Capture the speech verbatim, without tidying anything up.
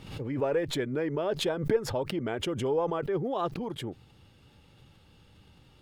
રવિવારે ચેન્નઈમાં champions hockey મેચો જોવા માટે હું આતુર છું.